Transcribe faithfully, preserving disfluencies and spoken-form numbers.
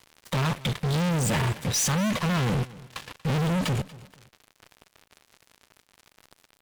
thought it means that for some time, even